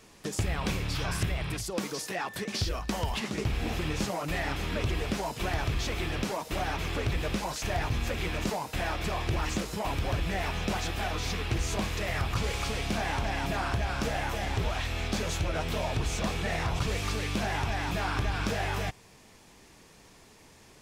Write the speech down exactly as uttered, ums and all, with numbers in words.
The sound hits ya, snap this audio style picture. Uh, keep it moving, it's on now. Making it bump loud, shaking it buck wild, faking the punk style, faking the funk pow. Duck, watch the pump, what now? Watch a battleship get sunk down. Click, click, pow, nine, down. What? Just what I thought was up now. Click, click, pow, nine, down.